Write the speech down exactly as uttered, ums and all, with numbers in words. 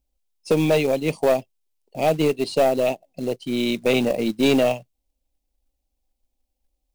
ثم أيها الإخوة، هذه الرسالة التي بين أيدينا